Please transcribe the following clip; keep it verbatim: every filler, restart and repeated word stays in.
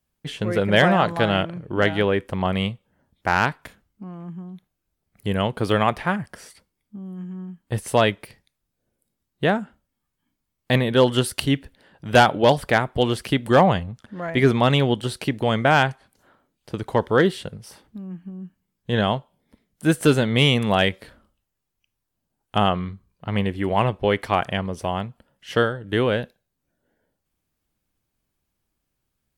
and they're not going to regulate yeah. the money back, mm-hmm. you know, because they're not taxed. Mm-hmm. It's like, yeah. And it'll just keep, that wealth gap will just keep growing. Right. Because money will just keep going back to the corporations. Mm-hmm. You know, this doesn't mean like, um, I mean, if you want to boycott Amazon, sure, do it.